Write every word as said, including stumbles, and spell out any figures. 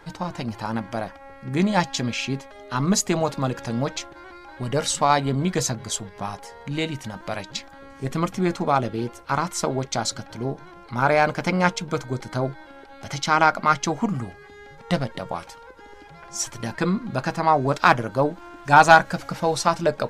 እቷ ተኝታ ነበር ግን ያቺ ምሽት አምስት የሞት መልእክተኞች ወደ እርሷ የሚገሰግሱባት ሌሊት ነበረች የትምህርት ቤቱ ባለቤት አራት ሰዎች አስከትሎ ማርያን ከተኛችበት ጎትተው በተቻለ አቅማቸው ሁሉ ደበደቧት ስትደክም በከተማው ወጣ አድርገው ጋዛር ከፍከፈው ሳት ለቀቁ